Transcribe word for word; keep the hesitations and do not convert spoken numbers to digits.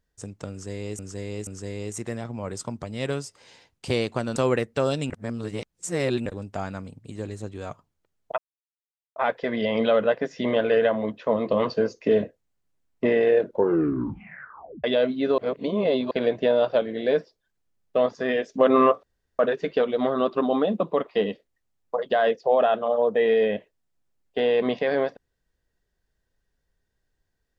Entonces, entonces, entonces sí tenía como varios compañeros que cuando, sobre todo en inglés, se le preguntaban a mí y yo les ayudaba. Ah, qué bien, la verdad que sí me alegra mucho entonces que, que haya habido a mí y que le entiendas al inglés. Entonces, bueno, nos parece que hablemos en otro momento porque pues ya es hora, ¿no? De que mi jefe me está